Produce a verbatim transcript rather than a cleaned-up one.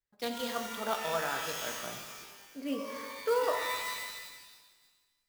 हैं कि हम थोड़ा और आगे बढ़ पाएँ। जी, तो